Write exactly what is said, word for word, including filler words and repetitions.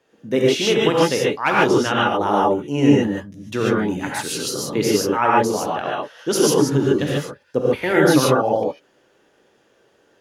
They, she made a point to say, I was not allowed in during the exorcism. Basically, I was locked out. This was completely different. The parents are all